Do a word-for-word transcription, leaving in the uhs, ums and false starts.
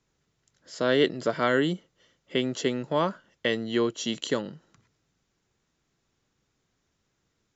Said Zahari Heng Cheng Hwa and Yeo Chee Kiong